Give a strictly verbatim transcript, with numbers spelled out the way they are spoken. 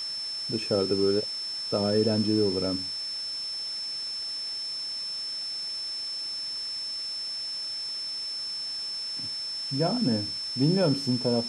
Dışarıda böyle daha eğlenceli olur hem. Yani bilmiyorum sizin taraf